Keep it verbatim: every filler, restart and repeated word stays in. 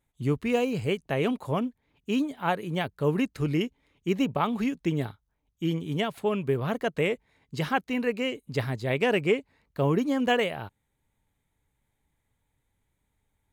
U P I ᱦᱮᱡ ᱛᱟᱭᱚᱢ ᱠᱷᱚᱱ ᱤᱧ ᱟᱨ ᱤᱧᱟᱹᱜ ᱠᱟᱹᱣᱰᱤ ᱛᱷᱩᱞᱤ ᱤᱫᱤ ᱵᱟᱝ ᱦᱩᱭᱩᱜ ᱛᱤᱧᱟᱹ ᱾ ᱤᱧ ᱤᱧᱟᱹᱜ ᱯᱷᱳᱱ ᱵᱮᱵᱚᱦᱟᱨ ᱠᱟᱛᱮ ᱡᱟᱦᱟᱸ ᱛᱤᱱ ᱨᱮᱜᱮ ᱡᱟᱦᱟᱸ ᱡᱟᱭᱜᱟ ᱨᱮᱜᱮ ᱠᱟᱹᱣᱰᱤᱧ ᱮᱢ ᱫᱟᱲᱮᱭᱟᱜᱼᱟ ᱾